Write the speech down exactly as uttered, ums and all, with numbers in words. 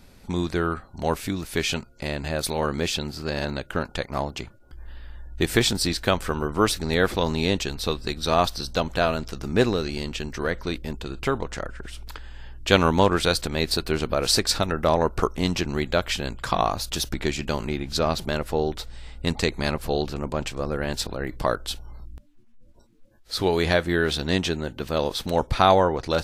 smoother, more fuel efficient, and has lower emissions than the current technology. The efficiencies come from reversing the airflow in the engine so that the exhaust is dumped out into the middle of the engine directly into the turbochargers. General Motors estimates that there's about a six hundred dollar per engine reduction in cost just because you don't need exhaust manifolds, intake manifolds, and a bunch of other ancillary parts. So what we have here is an engine that develops more power with less